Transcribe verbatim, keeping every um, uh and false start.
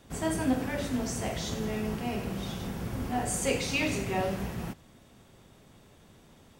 It says in the personal section they're engaged. That's six years ago.